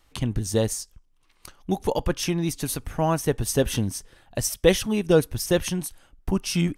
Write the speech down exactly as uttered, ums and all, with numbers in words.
can possess. Look for opportunities to surprise their perceptions, especially if those perceptions put you